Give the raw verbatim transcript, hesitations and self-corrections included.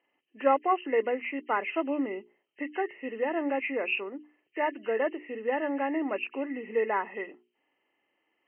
Drop of लेबलची पार्श्वभूमी फिकट हिरव्या रंगाची असून त्यात गडद हिरव्या रंगाने मजकूर लिहिलेला आहे.